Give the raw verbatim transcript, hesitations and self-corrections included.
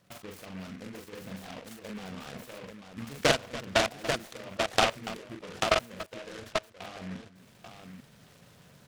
with someone in this business out in my mind. So you just got to think about that. So about how can you get people talking better. Um, um,